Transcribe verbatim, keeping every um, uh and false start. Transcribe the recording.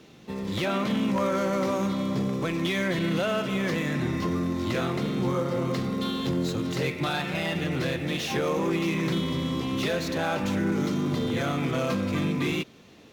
Young world, when you're in love, you're in a young world. So take my hand and let me show you just how true young love can be.